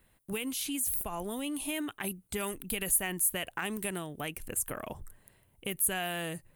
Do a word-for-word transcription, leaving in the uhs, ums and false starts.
when she's following him, I don't get a sense that I'm going to like this girl. It's a,